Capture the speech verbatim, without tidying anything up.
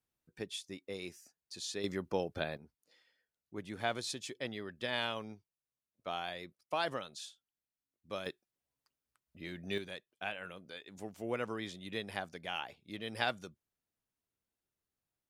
pitch the eighth to save your bullpen, would you have a situation and you were down by five runs, but you knew that, I don't know, that for, for whatever reason, you didn't have the guy. You didn't have the